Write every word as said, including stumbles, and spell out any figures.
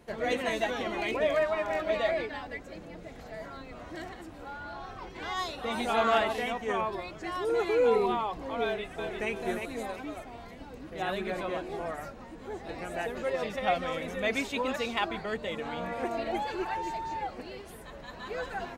Right there, that camera right there. Wait, wait, wait, wait, right there. No, they're taking a picture. Hi. Thank you so much. Thank you. Great job. Oh, wow. All right. Thank you. Thank you. Yeah, thank you so much, Laura. Come back. She's coming. Maybe she can sing happy birthday to me.